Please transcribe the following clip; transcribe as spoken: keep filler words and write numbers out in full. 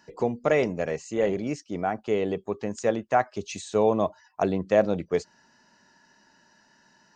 comprendere sia i rischi ma anche le potenzialità che ci sono all'interno di questo